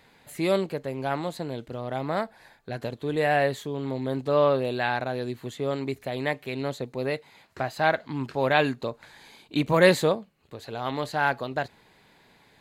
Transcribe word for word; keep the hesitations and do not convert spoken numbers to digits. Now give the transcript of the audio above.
que tengamos en el programa. La tertulia es un momento de la radiodifusión vizcaína que no se puede pasar por alto. Y por eso, pues se la vamos a contar.